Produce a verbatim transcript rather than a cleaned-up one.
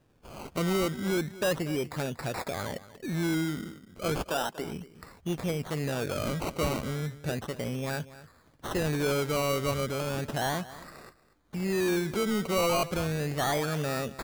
And you had, you had, both of you had kind of touched on it. You are scrappy. You came from Novo, Staunton, Pennsylvania. Seven years old, under the attack. You didn't grow up in an environment